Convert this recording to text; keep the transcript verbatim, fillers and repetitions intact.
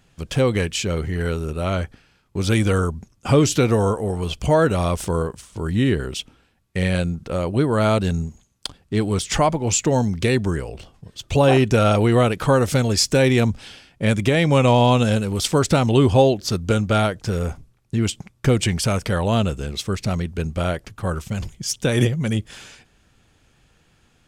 a tailgate show here that I was either hosted or, or was part of for, for years. And uh, we were out in, it was Tropical Storm Gabriel. It was played, uh, we were out at Carter Finley Stadium, and the game went on, and it was first time Lou Holtz had been back to, he was coaching South Carolina then. It was the first time he'd been back to Carter Finley Stadium, and he